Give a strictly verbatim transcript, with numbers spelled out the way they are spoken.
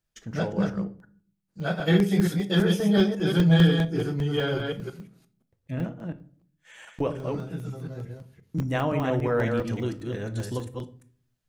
controllers. No, no, no, everything's everything is in the is in the. Uh, yeah. Well, oh, now I know where I need to look. I'll just look.